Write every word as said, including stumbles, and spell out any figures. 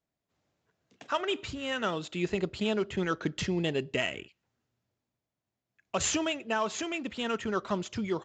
How many pianos do you think a piano tuner could tune in a day? Assuming now, assuming the piano tuner comes to your